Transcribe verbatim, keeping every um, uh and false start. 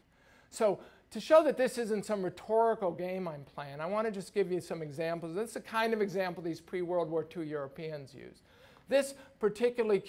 So to show that this isn't some rhetorical game I'm playing, I want to just give you some examples. This is the kind of example these pre-World War Two Europeans used. This particularly